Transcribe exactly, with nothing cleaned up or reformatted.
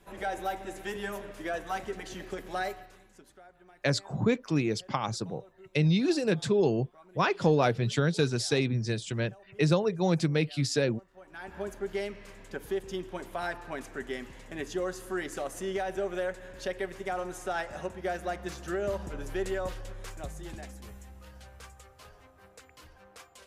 If you guys like this video, if you guys like it, make sure you click like, subscribe to my channel as quickly as possible. And using a tool like whole life insurance as a savings instrument is only going to make you say one point nine points per game to fifteen point five points per game, and it's yours free. So I'll see you guys over there. Check everything out on the site. I hope you guys like this drill or this video, and I'll see you next week.